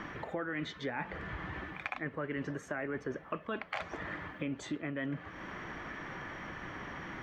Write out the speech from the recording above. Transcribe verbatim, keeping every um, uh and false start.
a quarter inch jack and plug it into the side where it says output, into and then